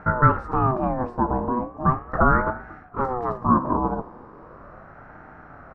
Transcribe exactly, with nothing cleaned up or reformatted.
My style is that way my, my card isn't just popping all over the